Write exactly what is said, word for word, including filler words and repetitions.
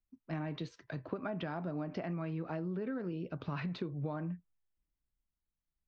and I just, I quit my job. I went to N Y U. I literally applied to one